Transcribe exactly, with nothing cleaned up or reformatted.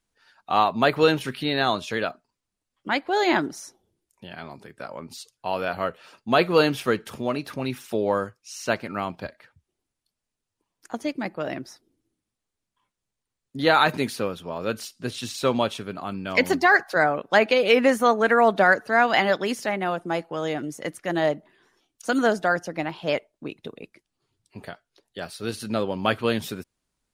Uh, Mike Williams for Keenan Allen, straight up. Mike Williams. Yeah, I don't think that one's all that hard. Mike Williams for a twenty twenty-four second round pick. I'll take Mike Williams. Yeah, I think so as well. That's that's just so much of an unknown. It's a dart throw. Like it, it is a literal dart throw. And at least I know with Mike Williams, it's going to, some of those darts are going to hit week to week. Okay. Yeah. So this is another one. Mike Williams for the